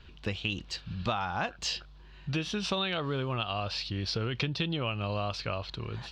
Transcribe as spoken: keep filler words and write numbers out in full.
the heat. But this is something I really want to ask you, so continue on. I'll ask afterwards.